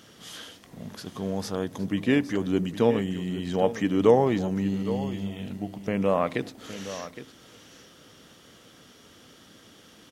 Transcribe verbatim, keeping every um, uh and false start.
Donc ça commence à être compliqué. Puis au deuxième mi-temps, ils, ils ont appuyé dedans, ils ont mis beaucoup de peine dans la raquette.